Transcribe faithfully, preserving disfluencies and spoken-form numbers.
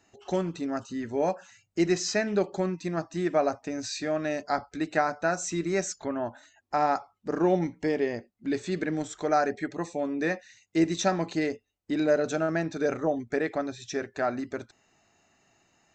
continuativo ed essendo continuativa la tensione applicata si riescono a rompere le fibre muscolari più profonde e diciamo che il ragionamento del rompere quando si cerca l'ipertrofia